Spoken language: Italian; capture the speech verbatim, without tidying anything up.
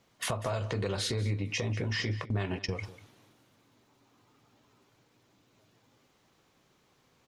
Fa parte della serie di Championship Manager.